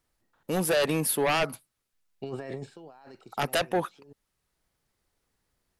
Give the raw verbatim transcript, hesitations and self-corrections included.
Um zerinho suado. Um zerinho suado. Que tinha Até, por...